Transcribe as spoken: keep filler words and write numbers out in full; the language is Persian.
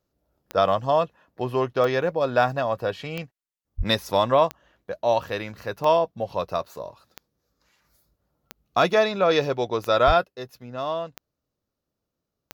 در آن حال بزرگدایره با لحن آتشین نسوان را به آخرین خطاب مخاطب ساخت. اگر این لایحه بگذرد اطمینان